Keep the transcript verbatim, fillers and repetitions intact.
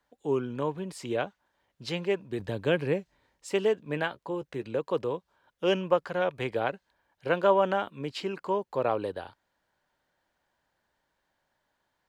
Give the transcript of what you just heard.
ᱩᱞᱱᱚᱵᱷᱮᱱᱥᱤᱭᱟ ᱡᱮᱜᱮᱫ ᱵᱤᱨᱫᱟᱹᱜᱟᱲ ᱨᱮ ᱥᱮᱞᱮᱫ ᱢᱮᱱᱟᱜ ᱠᱚ ᱛᱤᱨᱞᱟᱹ ᱠᱚᱫᱚ ᱟᱹᱱ ᱵᱟᱠᱷᱨᱟ ᱵᱷᱮᱜᱟᱨ ᱨᱟᱸᱜᱟᱣᱟᱱᱟᱜ ᱢᱤᱪᱷᱤᱞ ᱠᱚ ᱠᱚᱨᱟᱣ ᱞᱮᱫᱟ ᱾